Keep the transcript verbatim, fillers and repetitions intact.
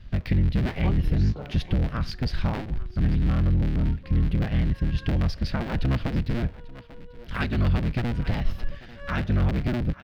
I can endure anything, just don't ask us how. And I mean, man and woman can endure anything, just don't ask us how. I don't know how we do it. I don't know how we get over death. I don't know how we get over